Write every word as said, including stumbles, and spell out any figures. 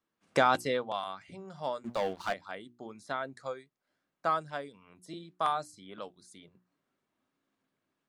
家姐話興漢道係喺半山區，但係唔知巴士路線